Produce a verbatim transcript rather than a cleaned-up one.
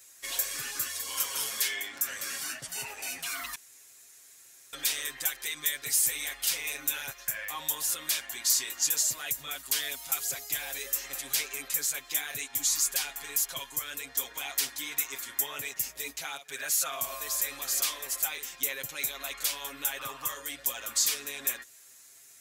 Doc, they mad, they say I cannot. I'm on some epic shit, just like my grandpops, I got it. If you hating cause I got it, you should stop it. It's called grinding, go out and get it. If you want it, then cop it, that's all. They say my song's tight, yeah, they play it like all night. Don't worry, but I'm chilling at